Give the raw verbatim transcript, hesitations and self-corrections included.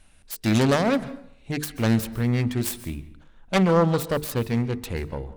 "Still alive?" he explained, springing to his feet and almost upsetting the table.